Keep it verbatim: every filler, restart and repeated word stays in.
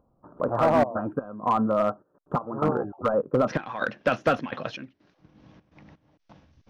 Like, how oh. do you rank them on the top one hundred, oh. right? Because that's kind of hard. That's that's my question.